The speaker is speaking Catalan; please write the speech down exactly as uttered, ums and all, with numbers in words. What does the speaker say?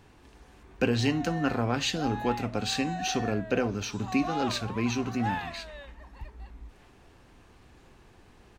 Presenta una rebaixa del quatre per cent sobre el preu de sortida dels serveis ordinaris.